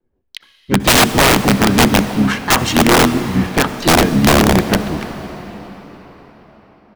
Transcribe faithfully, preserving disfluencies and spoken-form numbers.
Le territoire est composé de couches argileuses du Fertile Lion des plateaux.